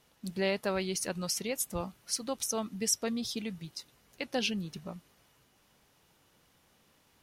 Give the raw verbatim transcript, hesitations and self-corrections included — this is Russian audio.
Для этого есть одно средство с удобством без помехи любить — это женитьба.